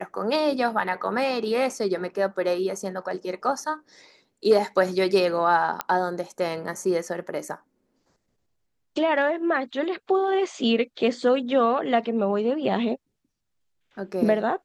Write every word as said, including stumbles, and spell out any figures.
con ellos, van a comer y eso, y yo me quedo por ahí haciendo cualquier cosa, y después yo llego a, a donde estén así de sorpresa. Claro, es más, yo les puedo decir que soy yo la que me voy de viaje, Ok, ¿verdad?